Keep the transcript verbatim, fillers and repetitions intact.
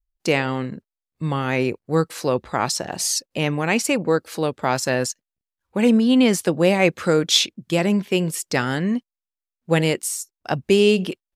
down my workflow process. And when I say workflow process, what I mean is the way I approach getting things done when it's a big